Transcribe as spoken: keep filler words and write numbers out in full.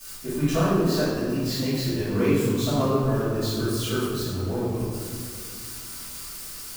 If we try to accept that these snakes have been raised from some other part of this Earth's surface in the world,